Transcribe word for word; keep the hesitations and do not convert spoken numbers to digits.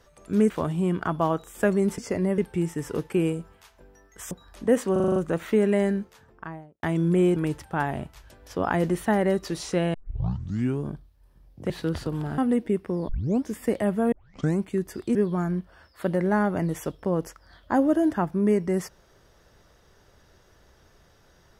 made for him about seventy and every pieces. Okay, so this was the feeling I I made meat pie. So I decided to share you. Thank you so much. Lovely people, I want to say a very thank you to everyone for the love and the support. I wouldn't have made this